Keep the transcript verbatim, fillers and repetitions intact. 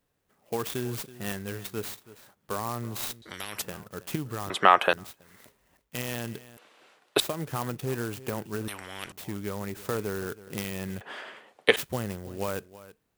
horses, and there's this bronze mountain, or two bronze mountains. And some commentators don't really want to go any further in explaining what